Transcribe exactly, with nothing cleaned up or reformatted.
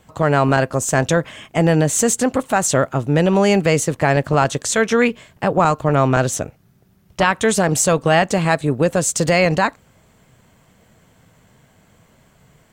Cornell Medical Center and an assistant professor of minimally invasive gynecologic surgery at Weill Cornell Medicine. Doctors, I'm so glad to have you with us today. And Doctor